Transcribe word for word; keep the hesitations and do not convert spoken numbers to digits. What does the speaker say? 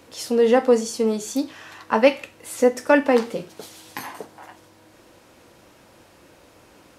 qui sont déjà positionnés ici avec cette colle pailletée.